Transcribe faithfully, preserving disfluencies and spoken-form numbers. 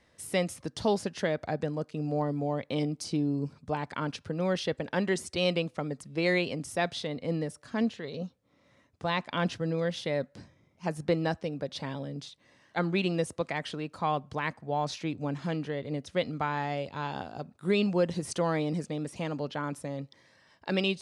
Since the Tulsa trip, I've been looking more and more into Black entrepreneurship and understanding from its very inception in this country, Black entrepreneurship has been nothing but challenged. I'm reading this book actually called Black Wall Street one hundred, and it's written by uh, a Greenwood historian. His name is Hannibal Johnson. I mean, he